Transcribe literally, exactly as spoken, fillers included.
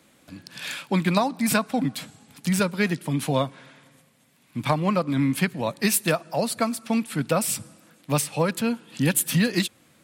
Und genau dieser Punkt, dieser Predigt von vor ein paar Monaten im Februar, ist der Ausgangspunkt für das, was heute, jetzt hier ich